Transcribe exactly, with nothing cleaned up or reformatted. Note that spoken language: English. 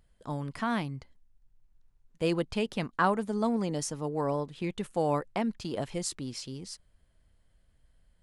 own kind. They would take him out of the loneliness of a world heretofore empty of his species,